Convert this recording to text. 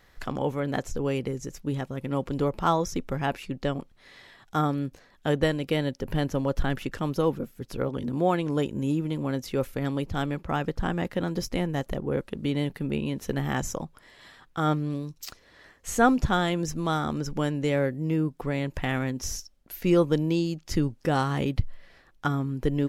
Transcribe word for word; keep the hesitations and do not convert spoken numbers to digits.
come over and that's the way it is. It's we have like an open door policy. Perhaps you don't. Um, uh, then again, it depends on what time she comes over. If it's early in the morning, late in the evening, when it's your family time and private time, I can understand that, that where it could be an inconvenience and a hassle. Um, sometimes moms, when they're new grandparents, feel the need to guide um, the new